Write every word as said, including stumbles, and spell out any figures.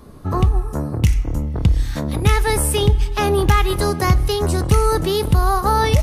Oh, I never seen anybody do the things you do before. You